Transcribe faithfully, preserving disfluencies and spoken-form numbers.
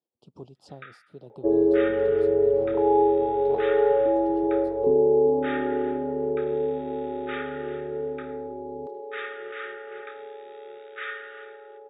Die Polizei ist wieder gewillt,